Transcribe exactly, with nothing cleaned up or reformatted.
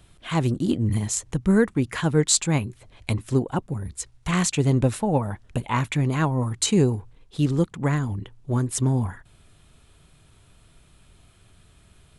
Having eaten this, the bird recovered strength and flew upwards, faster than before, but after an hour or two, he looked round once more.